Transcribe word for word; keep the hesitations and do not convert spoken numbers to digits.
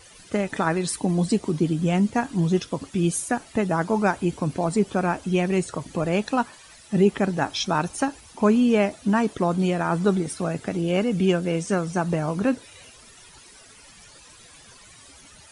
te klavirsku muziku dirigenta, muzičkog pisca, pedagoga i kompozitora jevrejskog porekla Richarda Schwarza, koji je najplodnije razdoblje svoje karijere bio vezao za Beograd